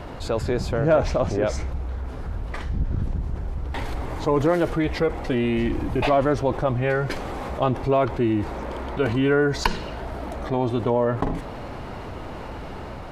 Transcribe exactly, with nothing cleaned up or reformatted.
Celsius, sir? Yeah, Celsius. Yep. So during the pre-trip, the, the drivers will come here, unplug the, the heaters, close the door,